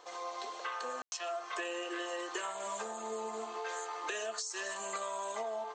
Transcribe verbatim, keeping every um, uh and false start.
Chapelle d'en haut, bercez nos